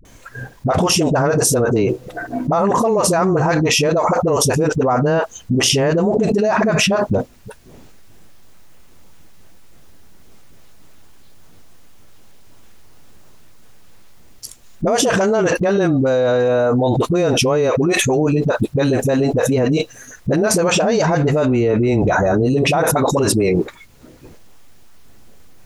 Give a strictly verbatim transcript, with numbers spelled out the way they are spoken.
هتخش امتحانات السنتين. بعد ما اخلص يا عم الحاج الشهاده، وحتى لو سافرت بعدها بالشهاده ممكن تلاقي حاجه بشهادتك. يا باشا خلينا نتكلم منطقيا شويه. كليه حقوق اللي انت بتتكلم فيها اللي انت فيها دي، الناس يا باشا اي حد فيها بينجح، يعني اللي مش عارف حاجه خالص بينجح.